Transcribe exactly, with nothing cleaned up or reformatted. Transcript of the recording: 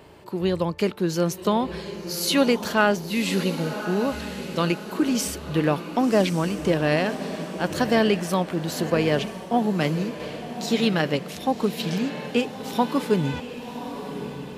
Découvrir dans quelques instants sur les traces du jury Goncourt, dans les coulisses de leur engagement littéraire, à travers l'exemple de ce voyage en Roumanie qui rime avec francophilie et francophonie.